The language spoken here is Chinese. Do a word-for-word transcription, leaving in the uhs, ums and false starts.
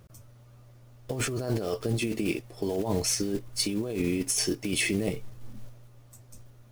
欧舒丹的根据地普罗旺斯即位于此地区内。